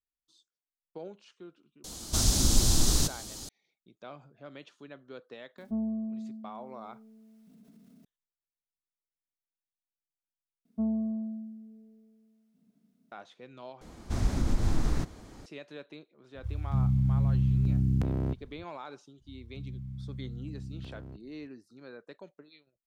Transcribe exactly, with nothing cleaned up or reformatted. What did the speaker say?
pontos que eu que eu estudar, né? Então, realmente fui na biblioteca municipal lá. Acho que é enorme. Você entra, já tem, já tem uma, uma lojinha, fica bem ao lado, assim, que vende souvenirs, assim, chaveiros, mas até comprei um